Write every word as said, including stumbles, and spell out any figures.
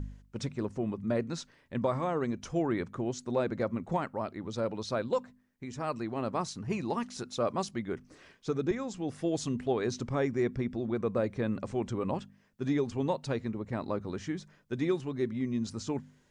particular form of madness. And by hiring a Tory, of course, the Labor government quite rightly was able to say, look, he's hardly one of us and he likes it, so it must be good. So the deals will force employers to pay their people whether they can afford to or not. The deals will not take into account local issues. The deals will give unions the sort